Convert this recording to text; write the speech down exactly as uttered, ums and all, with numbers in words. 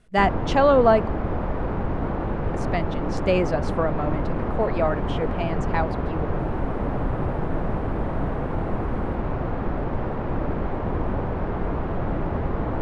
That cello-like suspension stays us for a moment in the courtyard of Chopin's House Beautiful.